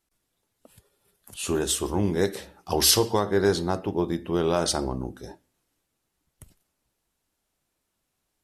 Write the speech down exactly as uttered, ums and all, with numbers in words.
Zure zurrungek auzokoak ere esnatuko dituela esango nuke.